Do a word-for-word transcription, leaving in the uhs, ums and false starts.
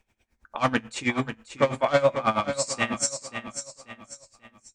Armored two profile of since since since since